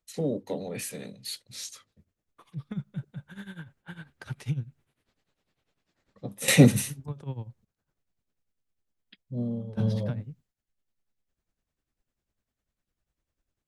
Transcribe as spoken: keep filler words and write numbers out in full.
そうかもですね、もしかした加点。ら。勝なるほど。うーん。確かに。